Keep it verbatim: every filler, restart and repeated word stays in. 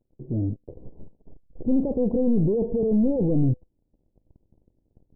Симпатія України до перемовин